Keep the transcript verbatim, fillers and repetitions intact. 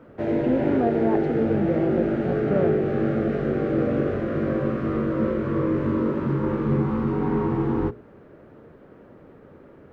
Ethan led her out to the window and opened the door.